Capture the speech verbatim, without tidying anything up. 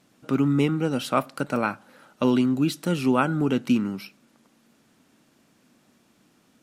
per un membre de Softcatalà, el lingüista Joan Moratinos.